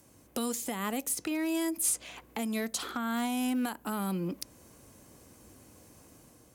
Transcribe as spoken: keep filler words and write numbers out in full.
both that experience and your time um,